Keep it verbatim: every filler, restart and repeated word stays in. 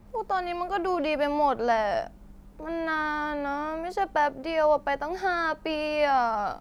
พูดตอนนี้มันก็ดูดีไปหมดแหละมันนานนะไม่ใช่แป๊บเดียวอะไปตั้งห้าปีอะ